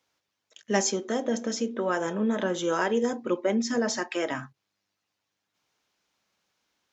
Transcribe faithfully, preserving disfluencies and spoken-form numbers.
La ciutat està situada en una regió àrida propensa a la sequera.